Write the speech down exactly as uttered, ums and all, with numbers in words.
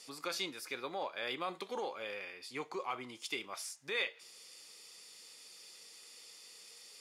難しいんですけれども、えー、今のところ、えー、よく浴びに来ています。で